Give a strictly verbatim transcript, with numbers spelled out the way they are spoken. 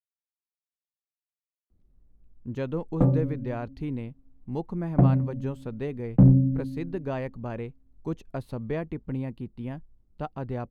ਜਦੋਂ ਉਸ ਦੇ ਵਿਦਿਆਰਥੀ ਨੇ ਮੁੱਖ ਮਹਿਮਾਨ ਵਜੋਂ ਸੱਦੇ ਗਏ ਪ੍ਰਸਿੱਧ ਗਾਇਕ ਬਾਰੇ ਕੁੱਝ ਅਸੱਭਿਆ ਟਿੱਪਣੀਆਂ ਕੀਤੀਆਂ ਤਾਂ ਅਧਿਆਪਕ